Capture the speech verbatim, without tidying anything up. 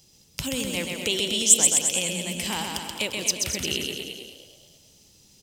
putting their babies like in the cup, it was pretty